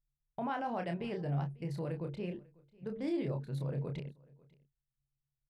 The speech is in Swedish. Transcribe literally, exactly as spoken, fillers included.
Om alla har den bilden av att det är så det går till, då blir det ju också så det går till.